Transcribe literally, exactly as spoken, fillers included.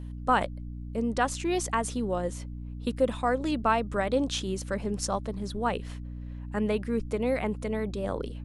But, industrious as he was, he could hardly buy bread and cheese for himself and his wife, and they grew thinner and thinner daily.